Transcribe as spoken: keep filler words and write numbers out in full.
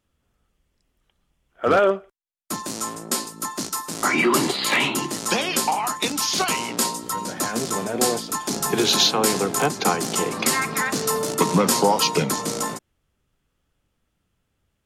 Hello? Are you insane? They are insane. In the hands of an adolescent. It is a cellular peptide cake. With Red frosting.